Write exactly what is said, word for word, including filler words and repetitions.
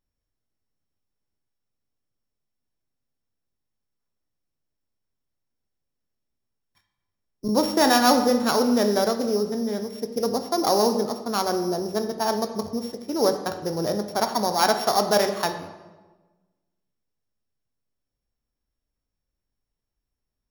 بص انا هوزن، هقول للراجل يوزن لي نص كيلو بصل، او اوزن اصلا على الميزان بتاع المطبخ نص كيلو واستخدمه، لان بصراحه ما بعرفش اقدر الحجم.